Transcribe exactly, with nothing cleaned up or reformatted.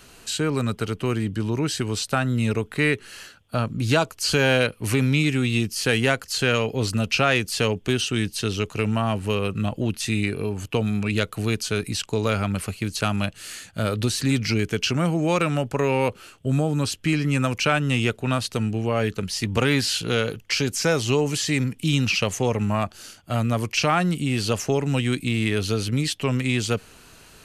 Сили на території Білорусі в останні роки. Як це вимірюється, як це означається, описується, зокрема, в науці, в тому, як ви це із колегами-фахівцями досліджуєте? Чи ми говоримо про умовно спільні навчання, як у нас там бувають там Сібриз, чи це зовсім інша форма навчань і за формою, і за змістом, і за